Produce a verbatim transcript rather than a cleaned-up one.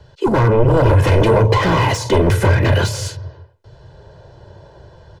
You are more than your past, Infernus.